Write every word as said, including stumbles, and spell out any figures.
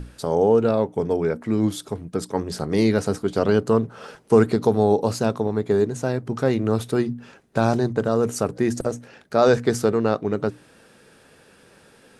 ahora o cuando voy a clubs con, pues, con mis amigas a escuchar reggaetón, porque como, o sea, como me quedé en esa época y no estoy tan enterado de los artistas, cada vez que suena una, una canción